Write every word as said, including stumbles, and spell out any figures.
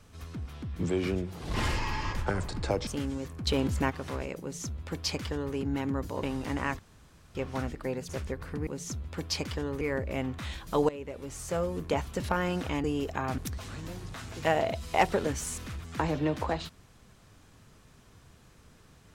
Vision. I have to touch. Scene with James McAvoy, it was particularly memorable. Being an actor of one of the greatest of their career was particularly in a way that was so death-defying and the um, uh, effortless. I have no question.